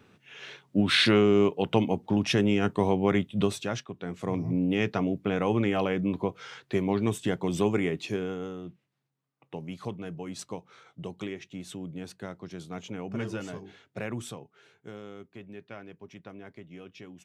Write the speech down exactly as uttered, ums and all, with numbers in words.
už o tom obklúčení, ako hovoriť, dosť ťažko. Ten front mm. nie je tam úplne rovný, ale jednoducho tie možnosti, ako zovrieť to východné boisko do kliešti sú dneska akože značne obmedzené. Pre Rusov. Pre Rusov. Keď netá, nepočítam nejaké dielčie